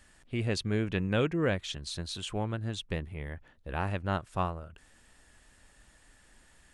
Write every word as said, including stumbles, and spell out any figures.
He has moved in no direction since this woman has been here that I have not followed.